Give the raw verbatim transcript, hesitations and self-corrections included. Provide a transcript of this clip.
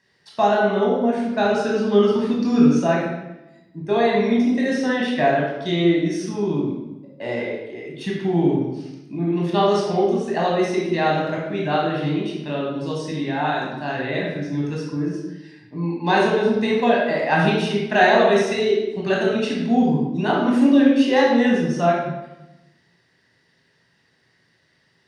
para não machucar os seres humanos no futuro, sabe. Então é muito interessante, cara, porque isso, é é tipo, no no final das contas, ela vai ser criada para cuidar da gente, para nos auxiliar em tarefas, em outras coisas, m mas ao mesmo tempo, eh, a gente para ela vai ser completamente burro, e na no fundo a gente é mesmo, saca.